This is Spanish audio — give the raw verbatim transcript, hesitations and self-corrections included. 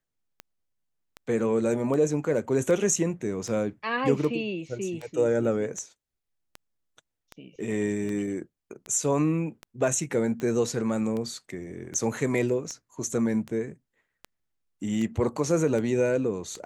Pero la de Memorias de un Caracol está reciente, o sea, yo Ay, creo que sí, al sí, cine sí, todavía sí, la sí, ves. sí, sí, sí, mucho. Eh, Son básicamente dos hermanos que son gemelos, justamente, y por cosas de la vida los